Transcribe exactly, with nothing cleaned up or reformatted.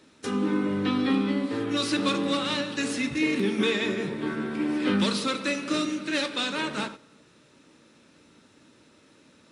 No sé por cuál decidirme, por suerte encontré a parada